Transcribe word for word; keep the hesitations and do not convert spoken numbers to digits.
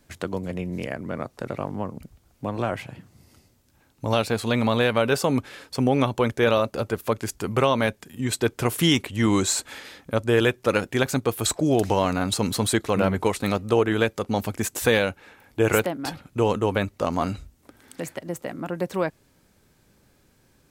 första gången in igen, men att det där man, man lär sig. Man lär sig så länge man lever. Det som, som många har poängterat att, att det är faktiskt bra med ett, just ett trafikljus. Att det är lättare, till exempel för skolbarnen som, som cyklar där vid korsning, att då är det ju lätt att man faktiskt ser det rött. Då, då väntar man. Det, st- det stämmer och det tror jag